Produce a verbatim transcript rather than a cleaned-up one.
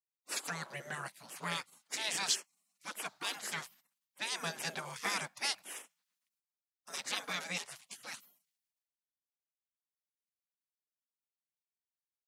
Extraordinary miracles where Jesus puts a bunch of demons into a herd of pigs and they jump over the edge of the cliff.